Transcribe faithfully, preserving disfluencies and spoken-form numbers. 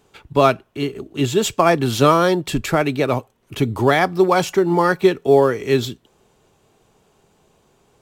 But is this by design to try to get a to grab the Western market, or is